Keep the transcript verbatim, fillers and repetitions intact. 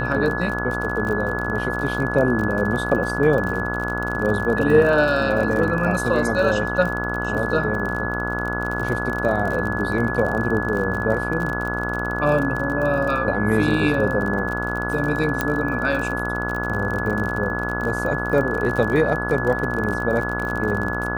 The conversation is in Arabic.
الحاجات دي. شفت كل ده. ما شفتش انت النسخه الاصليه ولا ايه؟ اللي هو سبايدر اللي هي سبايدر مان النسخه الاصليه. لا شفتها شفتها وشفت بتاع الجزئين بتوع اندرو جارفيلد. اه اللي هو في سبايدر مان ذا اميزنج سبايدر مان. ايوه شفته. اه جامد برضه. بس اكتر ايه طب ايه اكتر واحد بالنسبه لك جامد؟